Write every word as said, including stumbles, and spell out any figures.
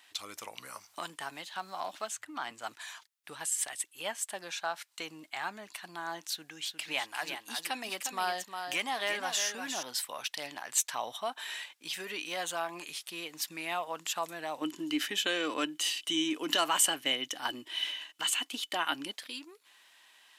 Tolle Traum, ja. Und damit haben wir auch was gemeinsam. Du hast es als Erster geschafft, den Ärmelkanal zu durchqueren. Also ich also kann mir ich jetzt, kann mal jetzt mal generell, generell was Schöneres vorstellen als Taucher. Ich würde eher sagen, ich gehe ins Meer und schaue mir da unten die Fische und die Unterwasserwelt an. Was hat dich da angetrieben?